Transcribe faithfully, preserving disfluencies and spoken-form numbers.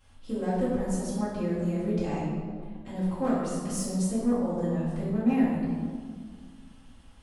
He loved the princess more dearly every day, and of course, as soon as they were old enough, they were married.